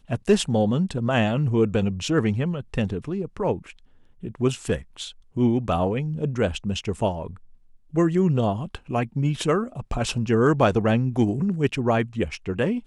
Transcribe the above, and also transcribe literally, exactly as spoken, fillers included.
At this moment a man who had been observing him attentively approached. It was Fix, who, bowing, addressed Mister Fogg. "Were you not, like me, sir, a passenger by the Rangoon which arrived yesterday?"